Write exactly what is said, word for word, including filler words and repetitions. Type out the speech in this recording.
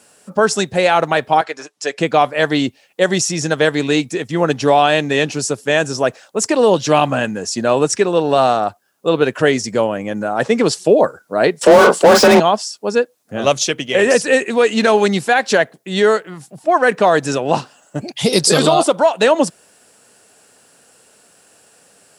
personally pay out of my pocket to, to kick off every every season of every league. If you want to draw in the interest of fans, is like, let's get a little drama in this, you know, let's get a little uh, a little bit of crazy going. And uh, I think it was four, right? Four, four, four setting offs, was it? Yeah. I love chippy games. It, it, it, you know, when you fact check, your four red cards is a lot. It's it was a almost lot. a brawl. They almost